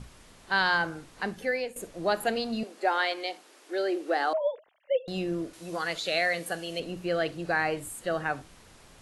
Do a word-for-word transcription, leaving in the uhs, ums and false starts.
Um, I'm curious, what's something you've done really well that you, you want to share, and something that you feel like you guys still have